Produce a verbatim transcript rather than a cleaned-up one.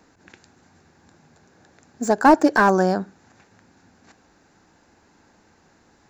закаты алые